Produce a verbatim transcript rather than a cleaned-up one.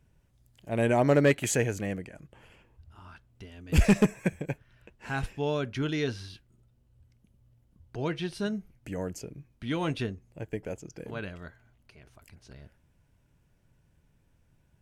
And I know I'm going to make you say his name again. Oh, damn it. Half-boy Julius Borgesson? Bjornsson. Bjornsson. I think that's his name. Whatever. Can't fucking say it.